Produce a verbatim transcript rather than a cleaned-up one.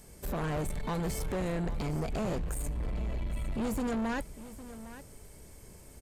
on the sperm and the eggs. Using a microscope